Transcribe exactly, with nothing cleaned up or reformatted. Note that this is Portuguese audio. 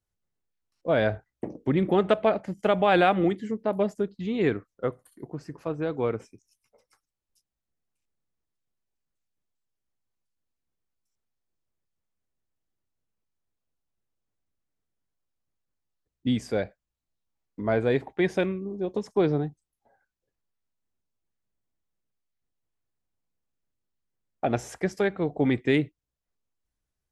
Ué, por enquanto dá pra tra- trabalhar muito e juntar bastante dinheiro. É o que eu consigo fazer agora, assim. Isso, é. Mas aí eu fico pensando em outras coisas, né? Ah, nessas questões que eu comentei,